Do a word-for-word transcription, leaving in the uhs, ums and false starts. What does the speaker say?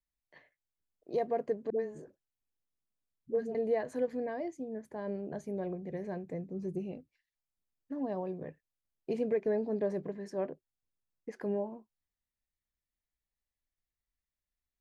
Y aparte, pues, pues el día solo fue una vez y no estaban haciendo algo interesante, entonces dije, no voy a volver. Y siempre que me encuentro a ese profesor, es como,